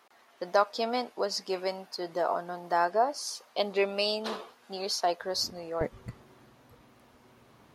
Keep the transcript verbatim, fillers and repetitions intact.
The document was given to the Onondagas and remained near Syracuse, New York.